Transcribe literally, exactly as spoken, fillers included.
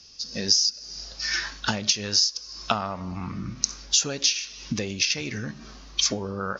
is I just um, switch the shader for